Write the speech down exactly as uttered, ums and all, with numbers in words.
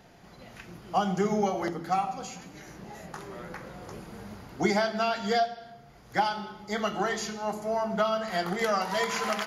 undo what we've accomplished. We have not yet gotten immigration reform done, and we are a nation of